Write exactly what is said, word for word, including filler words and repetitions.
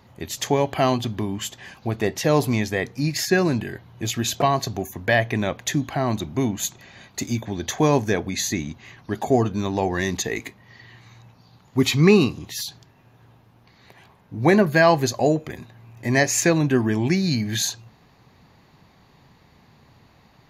It's twelve pounds of boost. What that tells me is that each cylinder is responsible for backing up two pounds of boost to equal the twelve that we see recorded in the lower intake. Which means when a valve is open and that cylinder relieves